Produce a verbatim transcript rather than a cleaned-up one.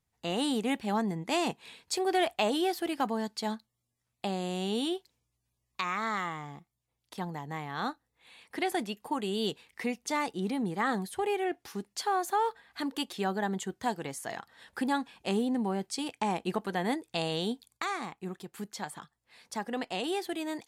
A를 배웠는데 친구들 A의 소리가 뭐였죠? A, 아. 기억나나요? 그래서 니콜이 글자 이름이랑 소리를 붙여서 함께 기억을 하면 좋다 그랬어요. 그냥 A는 뭐였지? 에 이것보다는 A, 아 이렇게 붙여서. 자, 그러면 A의 소리는